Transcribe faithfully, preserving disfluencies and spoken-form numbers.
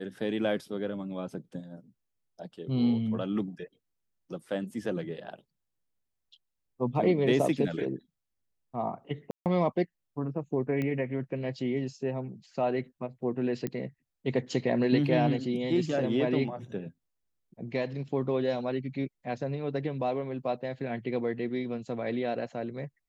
फिर fairy lights वगैरह मंगवा सकते हैं ताकि वो हम्म थोड़ा लुक दे, मतलब फैंसी सा लगे यार, तो जो भाई मेरे हिसाब बेसिक से ना लगे। फिर हाँ, एक तो हमें वहाँ पे थोड़ा सा फोटो एरिया डेकोरेट करना चाहिए जिससे हम सारे एक साथ फोटो ले सकें। एक अच्छे कैमरे हम्म लेके हम्म आने हम्म, चाहिए ठीक जिससे यार, ये तो हमारी मस्त है। गैदरिंग फोटो हो जाए हमारी, क्योंकि ऐसा नहीं होता कि हम बार बार मिल पाते हैं, फिर आंटी का बर्थडे भी वन सा वाइल ही आ रहा है साल में।